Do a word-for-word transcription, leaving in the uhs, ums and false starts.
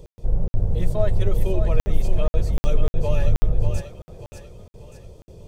If I could afford one of these cars, I would buy it.